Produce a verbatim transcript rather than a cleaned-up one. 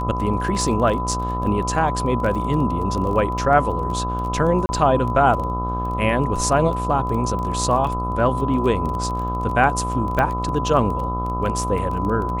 But the increasing lights and the attacks made by the Indians and the white travelers turned the tide of battle, and with silent flappings of their soft, velvety wings, the bats flew back to the jungle whence they had emerged.